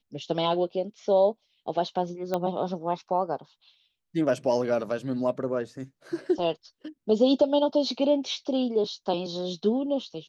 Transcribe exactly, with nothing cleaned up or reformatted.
Mas também água quente só, ou vais para as ilhas ou vais, ou vais para o Algarve. Sim, vais para o Algarve, vais mesmo lá para baixo, sim. Certo. Mas aí também não tens grandes trilhas. Tens as dunas, tens